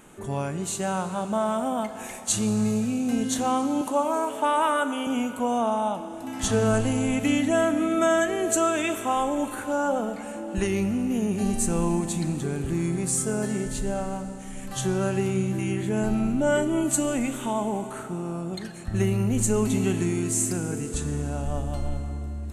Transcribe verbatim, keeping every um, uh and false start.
快下马，请你尝块哈密瓜，这里的人们最好客，领你走进这绿色的家。这里的人们最好客，领你走进这绿色的家。